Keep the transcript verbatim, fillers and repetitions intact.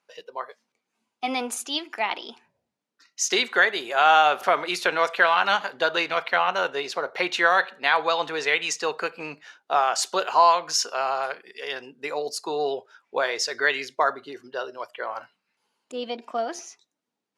hit the market. And then Steve Grady. Steve Grady uh, from Eastern North Carolina, Dudley, North Carolina, the sort of patriarch, now well into his eighties, still cooking uh, split hogs uh, in the old school way. So Grady's Barbecue from Dudley, North Carolina. David Close.